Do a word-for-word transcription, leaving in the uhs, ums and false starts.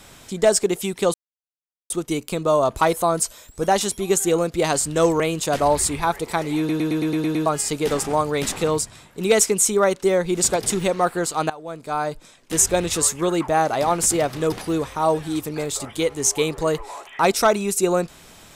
He does get a few kills with the Akimbo uh, Pythons, but that's just because the Olympia has no range at all, so you have to kind of use Pythons to get those long-range kills. And you guys can see right there, he just got two hit markers on that one guy. This gun is just really bad. I honestly have no clue how he even managed to get this gameplay. I try to use the Olympia